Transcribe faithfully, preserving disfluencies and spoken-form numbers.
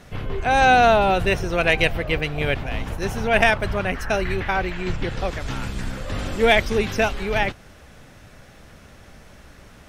Oh, this is what I get for giving you advice. This is what happens when I tell you how to use your Pokemon. You actually tell you act.